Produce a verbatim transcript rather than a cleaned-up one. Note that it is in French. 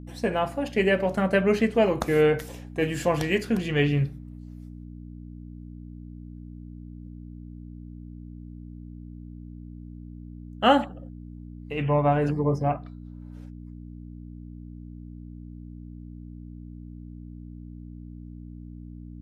La dernière fois, je t'ai aidé à porter un tableau chez toi, donc euh, t'as dû changer des trucs, j'imagine. Hein? Et bon, on va résoudre ça.